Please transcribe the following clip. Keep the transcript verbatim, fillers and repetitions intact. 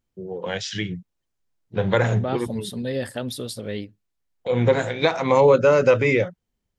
وعشرين. ده امبارح بقى انتوا. خمسمية وخمسة وسبعين. امبارح لا، ما هو ده ده بيع.